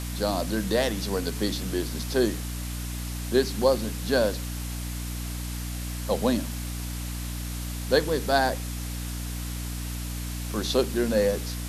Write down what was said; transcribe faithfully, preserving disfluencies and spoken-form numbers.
job. Their daddies were in the fishing business too. This wasn't just a whim. They went back, forsook their nets,